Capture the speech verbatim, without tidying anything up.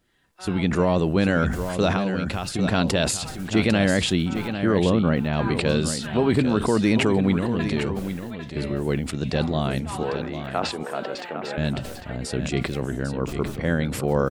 so we can draw the winner so draw for the, the Halloween costume contest. Costume Jake and I are actually and I here are alone right now because, right now well, we couldn't record the intro when we normally do because we were waiting for the deadline for the costume contest to come to an end. Uh, so Jake is over here and we're preparing for